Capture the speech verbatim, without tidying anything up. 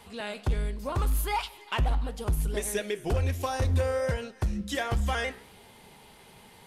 like you're what me say, I that me just learn. Me say me bonafide girl, can't find